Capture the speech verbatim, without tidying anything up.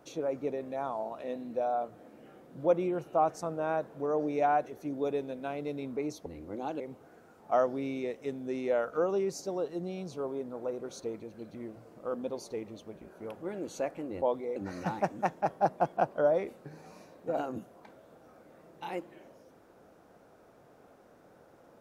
Should I get in now? And uh, what are your thoughts on that? Where are we at, if you would, in the nine-inning baseball? We're not. Are we in the uh, early still innings, or are we in the later stages? Would you, or middle stages? Would you feel? We're in the second inning. Ball game. In the nine. Right. Yeah. Um, I.